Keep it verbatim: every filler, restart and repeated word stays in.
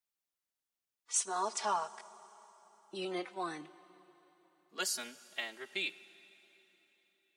Small Talk. Unit one. Listen and repeat.